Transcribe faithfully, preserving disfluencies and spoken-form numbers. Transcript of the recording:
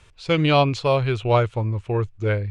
Semyon saw his wife on the fourth day.